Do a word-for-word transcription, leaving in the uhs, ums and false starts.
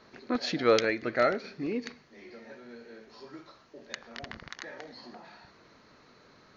Dat ziet er wel redelijk uit, niet?